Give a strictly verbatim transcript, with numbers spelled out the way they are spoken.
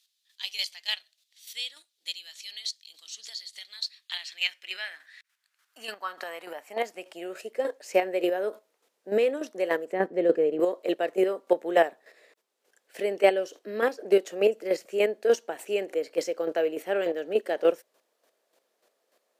Hay que destacar cero derivaciones en consultas externas a la sanidad privada. Y en cuanto a derivaciones de quirúrgica, se han derivado menos de la mitad de lo que derivó el Partido Popular. Frente a los más de ocho mil trescientos pacientes que se contabilizaron en dos mil catorce,